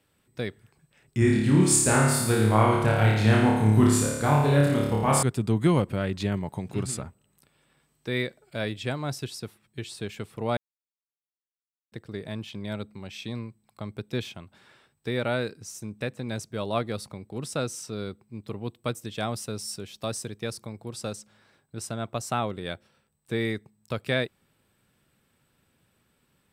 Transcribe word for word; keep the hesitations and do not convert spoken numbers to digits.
Taip. Ir jūs ten sudalyvavote iGEMO konkurse. Gal galėtumėt papasakoti daugiau apie iGEMO konkursą? Mhm. Tai iGEMas išsif, išsišifruoja Engineered Machine Competition. Tai yra sintetinės biologijos konkursas, turbūt pats didžiausias šitos srities konkursas visame pasaulyje. Tai tokia